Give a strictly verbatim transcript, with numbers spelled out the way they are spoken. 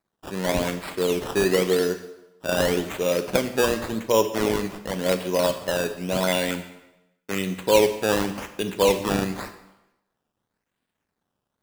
in line. So third other has uh, ten points and twelve games, and Radulov has nine in twelve points in twelve games.